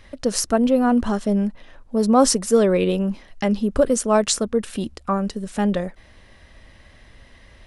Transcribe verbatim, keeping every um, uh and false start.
The act of sponging on Puffin was most exhilarating, and he put his large slippered feet onto the fender.